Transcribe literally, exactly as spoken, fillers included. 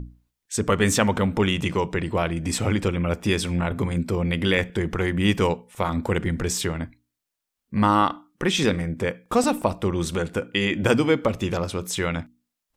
Se poi pensiamo che è un politico, per i quali di solito le malattie sono un argomento negletto e proibito, fa ancora più impressione. Ma, precisamente, cosa ha fatto Roosevelt e da dove è partita la sua azione?